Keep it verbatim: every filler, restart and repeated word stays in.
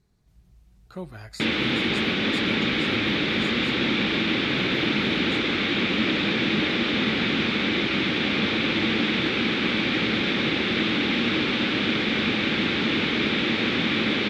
Kovacs